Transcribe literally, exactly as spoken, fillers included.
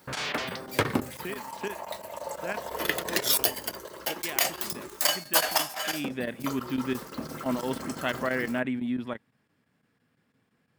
To, to, that's but yeah, I can see that. I can definitely see that he would do this on an old school typewriter and not even use like